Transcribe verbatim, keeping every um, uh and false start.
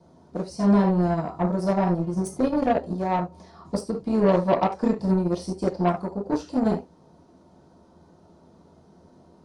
профессиональное образование бизнес-тренера. Я поступила в открытый университет Марка Кукушкина.